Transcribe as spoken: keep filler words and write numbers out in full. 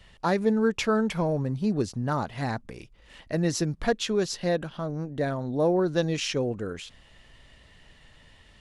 Ivan returned home, and he was not happy, and his impetuous head hung down lower than his shoulders.